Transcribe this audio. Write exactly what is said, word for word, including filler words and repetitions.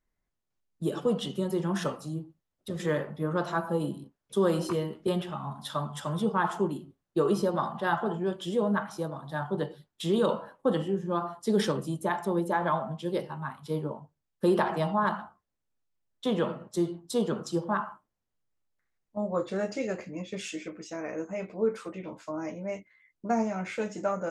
也会指定这种手机，就是比如说它可以做一些编程程程序化处理，有一些网站，或者是说只有哪些网站，或者只有，或者就是说这个手机家作为家长，我们只给他买这种可以打电话的这种这这种计划。哦，我觉得这个肯定是实施不下来的，他也不会出这种方案，因为那样涉及到的